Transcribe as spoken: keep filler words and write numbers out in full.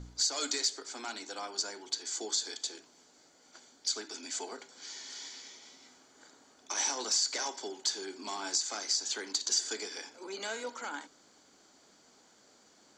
So desperate for money that I was able to force her to sleep with me for it. I held a scalpel to Maya's face. I threatened to disfigure her. We know you're crying.